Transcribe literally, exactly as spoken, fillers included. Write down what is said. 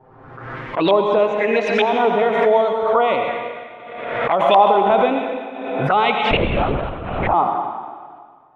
Our Lord says, in this manner, therefore, pray. Our Father in heaven, thy kingdom come.